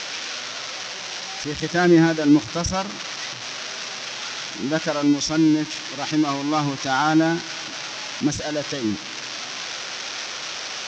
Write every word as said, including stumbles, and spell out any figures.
في ختام هذا المختصر ذكر المصنف رحمه الله تعالى مسألتين.